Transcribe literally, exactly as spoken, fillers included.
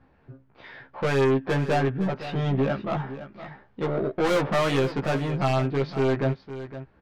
会跟家里比较亲一点吧。因为我我有朋友也是，他经常就是跟